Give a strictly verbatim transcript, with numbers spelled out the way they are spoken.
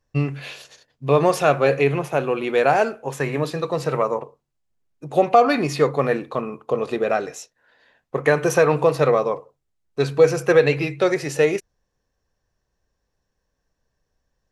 Mm, ¿Vamos a ver- irnos a lo liberal o seguimos siendo conservador? Juan Pablo inició con el, con, con los liberales, porque antes era un conservador. Después este Benedicto dieciséis